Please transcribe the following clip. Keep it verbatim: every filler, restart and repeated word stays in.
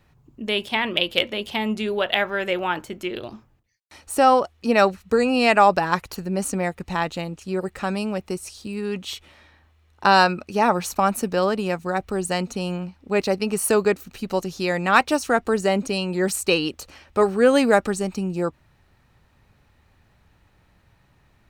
they can make it. They can do whatever they want to do. So, you know, bringing it all back to the Miss America pageant, you were coming with this huge, um, yeah, responsibility of representing, which I think is so good for people to hear, not just representing your state, but really representing your